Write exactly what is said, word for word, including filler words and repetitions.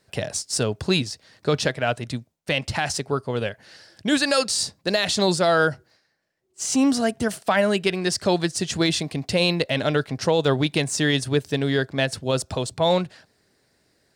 podcast. So please go check it out. They do fantastic work over there. News and notes. The Nationals are, seems like they're finally getting this COVID situation contained and under control. Their weekend series with the New York Mets was postponed.